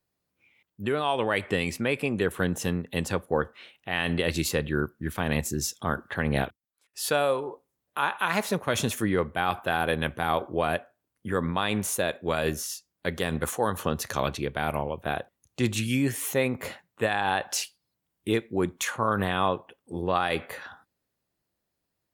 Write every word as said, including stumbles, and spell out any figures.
doing all the right things, making difference, and and so forth. And as you said, your your finances aren't turning out. So I, I have some questions for you about that and about what your mindset was, again, before Influence Ecology, about all of that. Did you think that it would turn out like